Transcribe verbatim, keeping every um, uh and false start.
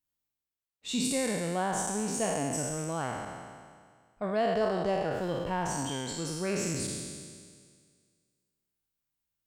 She stared at the last three seconds of her life. A red double-decker full of passengers was racing.